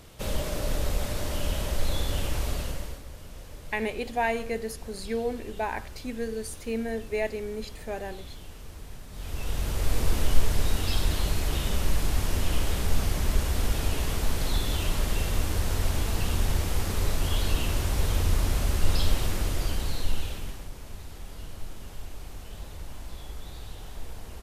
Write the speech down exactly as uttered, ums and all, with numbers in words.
Eine etwaige Diskussion über aktive Systeme wäre dem nicht förderlich.